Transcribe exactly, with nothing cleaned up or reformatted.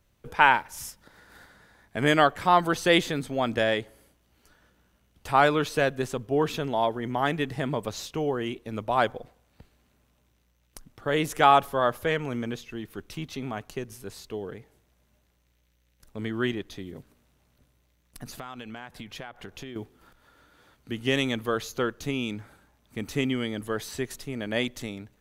to pass. And in our conversations one day, Tyler said this abortion law reminded him of a story in the Bible. Praise God for our family ministry for teaching my kids this story. Let me read it to you. It's found in Matthew chapter two, beginning in verse thirteen, continuing in verse sixteen and eighteen.